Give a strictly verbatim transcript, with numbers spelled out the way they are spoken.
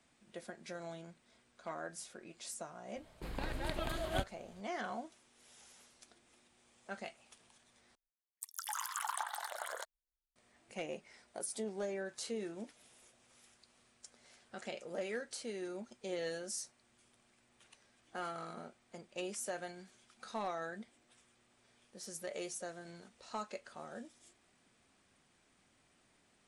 different journaling cards for each side. Okay, now, okay. Okay, let's do layer two. Okay, layer two is uh, an A seven card. This is the A seven pocket card.